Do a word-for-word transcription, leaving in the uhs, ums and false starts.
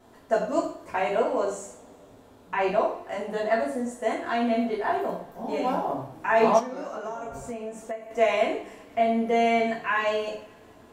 The book title was Idol, and then ever since then I named it Idol. Oh yeah. Wow! I oh. drew a lot of scenes back then, and then I